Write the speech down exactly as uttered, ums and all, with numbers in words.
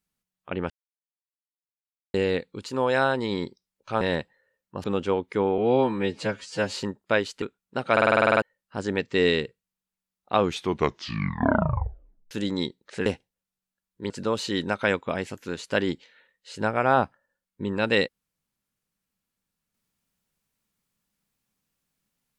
ありました。で、うちの親に関して、まあ、その状況をめちゃくちゃ心配してる中から初めて会う人たち釣りに連れ、道同士仲良く挨拶したりしながらみんなで